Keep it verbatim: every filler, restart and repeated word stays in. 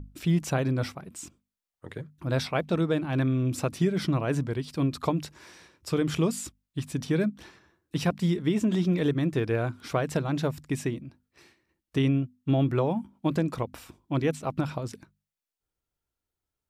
viel Zeit in der Schweiz. Okay. Und er schreibt darüber in einem satirischen Reisebericht und kommt zu dem Schluss, ich zitiere, ich habe die wesentlichen Elemente der Schweizer Landschaft gesehen. Den Mont Blanc und den Kropf. Und jetzt ab nach Hause.